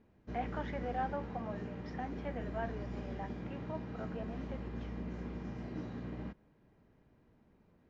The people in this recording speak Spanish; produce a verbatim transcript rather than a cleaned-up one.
Es considerado como el ensanche del barrio de El Antiguo propiamente dicho.